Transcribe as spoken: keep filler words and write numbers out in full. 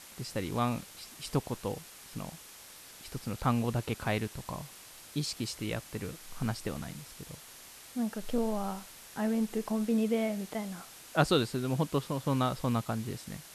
でしたり、ワン一言その一つの単語だけ変えるとか意識してやってる話ではないんですけど、なんか今日は I went to コンビニでみたいな、あ、そうです。でも本当そそんなそんな感じですね。